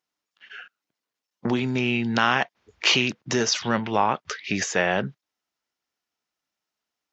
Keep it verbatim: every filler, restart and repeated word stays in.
"We need not keep this room locked," he said.